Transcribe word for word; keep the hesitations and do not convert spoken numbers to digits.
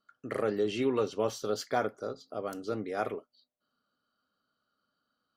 Rellegiu les vostres cartes abans d'enviar-les.